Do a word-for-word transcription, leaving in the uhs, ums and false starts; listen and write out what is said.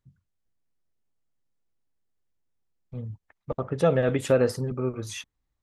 Hı. Bakacağım ya, bir çaresini buluruz.